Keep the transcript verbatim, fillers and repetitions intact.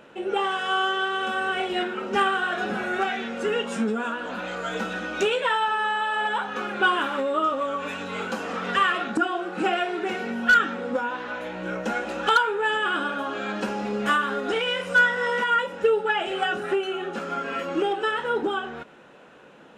And I am not afraid to try. It on my own. I don't care if I'm right or wrong. I live my life the way I feel, no matter what.